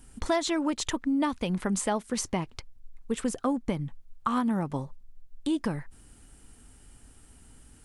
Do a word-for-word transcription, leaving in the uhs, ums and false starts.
pleasure which took nothing from self-respect, which was open, honorable, eager.